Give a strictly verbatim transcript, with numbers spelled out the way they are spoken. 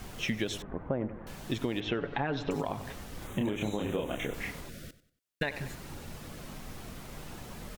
that you just proclaimed, is going to serve as the rock in which I'm going to build my church. That